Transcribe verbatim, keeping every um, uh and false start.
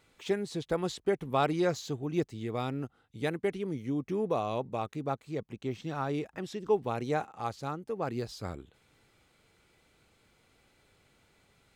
Education systems پٮ۪ٹھ واریاہ سہوٗلیت یِوان ینہٕ پٮ۪ٹھ یِم یوٗٹیوٗب آو باقٕے باقٕے ایپلکیشنہٕ آیہِ اَمہِ سۭتۍ گوٚو واریاہ آسان تہٕ واریاہ سہل۔